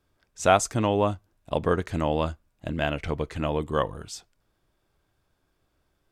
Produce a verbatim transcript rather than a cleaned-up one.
Sask Canola, Alberta Canola, and Manitoba Canola growers.